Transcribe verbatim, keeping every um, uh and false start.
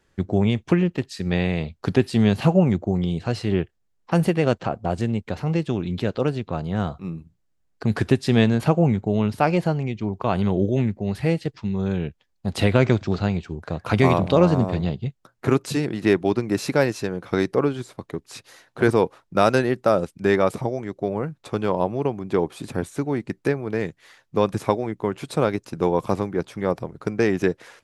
육십이 풀릴 때쯤에, 그때쯤이면 사십, 육십이 사실 한 세대가 다 낮으니까 상대적으로 인기가 떨어질 거 아니야. 음. 그럼 그때쯤에는 사십, 육십을 싸게 사는 게 좋을까? 아니면 오십, 육십 새 제품을 그냥 제 가격 주고 사는 게 좋을까? 가격이 좀 떨어지는 아, 편이야, 이게? 그렇지. 이제 모든 게 시간이 지나면 가격이 떨어질 수밖에 없지. 그래서 나는 일단 내가 사십, 육십을 전혀 아무런 문제 없이 잘 쓰고 있기 때문에 너한테 사십, 육십을 추천하겠지. 너가 가성비가 중요하다면. 근데 이제